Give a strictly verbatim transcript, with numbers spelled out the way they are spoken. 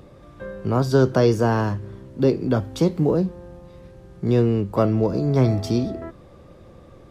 Nó giơ tay ra định đập chết muỗi, nhưng con muỗi nhanh trí.